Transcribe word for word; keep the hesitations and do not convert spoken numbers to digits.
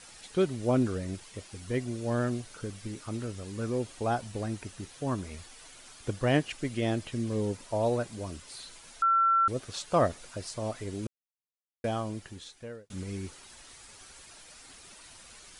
stood wondering if the big worm could be under the little flat blanket before me. The branch began to move all at once. With a start, I saw a little down to stare at me.